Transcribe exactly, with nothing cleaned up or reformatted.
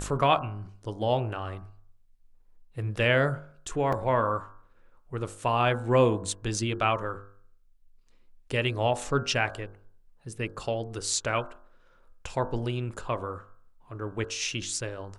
forgotten the long nine, and there, to our horror, were the five rogues busy about her, getting off her jacket, as they called the stout tarpaulin cover under which she sailed.